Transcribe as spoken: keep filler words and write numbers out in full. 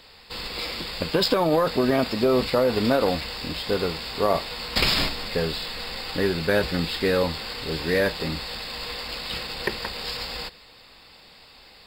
If this don't work, we're going to have to go try the metal instead of rock, because maybe the bathroom scale was reacting.